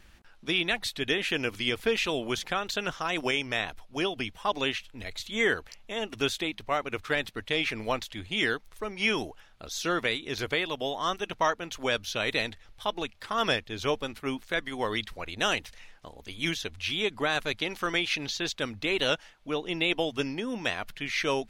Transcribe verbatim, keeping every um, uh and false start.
The next edition of the official Wisconsin Highway Map will be published next year, and the State Department of Transportation wants to hear from you. A survey is available on the department's website, and public comment is open through February twenty-ninth. Oh, the use of geographic information system data will enable the new map to show